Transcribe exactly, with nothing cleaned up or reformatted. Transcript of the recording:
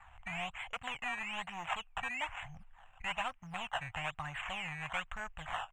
Uh, it might not really be a hit to nothing, without nature thereby failing of her purpose.